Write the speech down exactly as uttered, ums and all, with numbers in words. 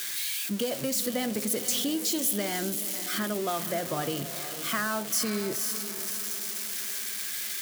Get this for them because it teaches them how to love their body, how to